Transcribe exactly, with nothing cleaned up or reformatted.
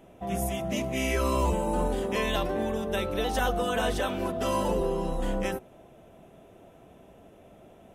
Que se desviou, era puro da igreja, agora já mudou.